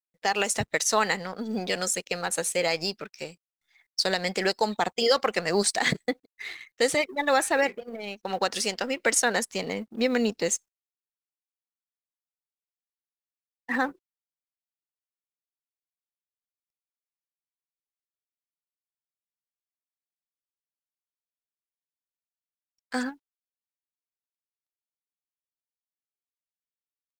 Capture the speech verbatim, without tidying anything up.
darle a estas personas, ¿no? Yo no sé qué más hacer allí porque solamente lo he compartido porque me gusta. Entonces, ya lo vas a ver, tiene como cuatrocientos mil personas, tiene, bien bonito es. Ajá, ajá,